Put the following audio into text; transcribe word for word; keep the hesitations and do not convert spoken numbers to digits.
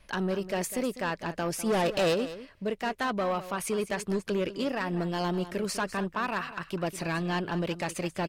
Amerika Serikat atau C I A berkata bahwa fasilitas nuklir Iran mengalami kerusakan parah akibat serangan Amerika Serikat